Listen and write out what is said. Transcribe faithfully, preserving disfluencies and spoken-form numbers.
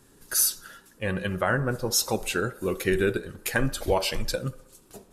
an environmental sculpture located in Kent, Washington.